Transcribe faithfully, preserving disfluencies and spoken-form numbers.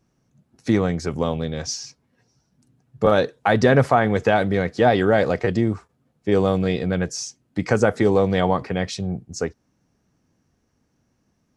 feelings of loneliness. But identifying with that and being like, yeah, you're right. Like I do feel lonely. And then it's because I feel lonely, I want connection. It's like,